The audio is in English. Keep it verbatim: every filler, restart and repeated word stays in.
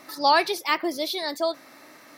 largest acquisition until